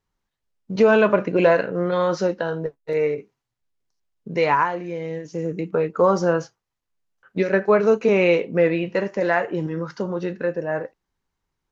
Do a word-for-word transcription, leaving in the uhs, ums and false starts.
Yo en lo particular no soy tan de, de, de aliens, ese tipo de cosas. Yo recuerdo que me vi Interestelar y a mí me gustó mucho Interestelar